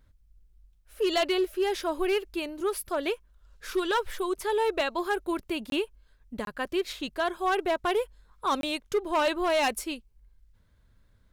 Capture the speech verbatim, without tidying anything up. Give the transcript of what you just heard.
Philadelphia শহরের কেন্দ্রস্থলে সুলভ শৌচালয় ব্যবহার করতে গিয়ে ডাকাতির শিকার হওয়ার ব্যাপারে আমি একটু ভয়ে ভয়ে আছি।